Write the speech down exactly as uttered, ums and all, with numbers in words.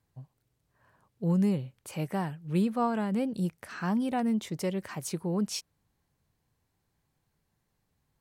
오늘 제가 river라는 이 강이라는 주제를 가지고 온